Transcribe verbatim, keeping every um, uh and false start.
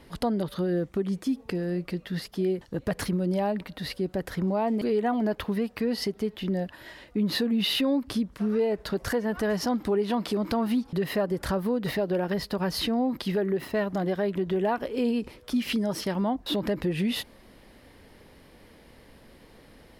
Pourtant, notre politique, que tout ce qui est patrimonial, que tout ce qui est patrimoine. Et là, on a trouvé que c'était une, une solution qui pouvait être très intéressante pour les gens qui ont envie de faire des travaux, de faire de la restauration, qui veulent le faire dans les règles de l'art et qui, financièrement, sont un peu justes.